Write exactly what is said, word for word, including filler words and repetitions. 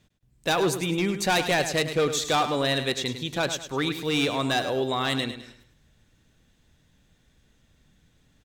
That was the new Ticats head coach, Scott Milanovich, and he touched briefly on that O-line, and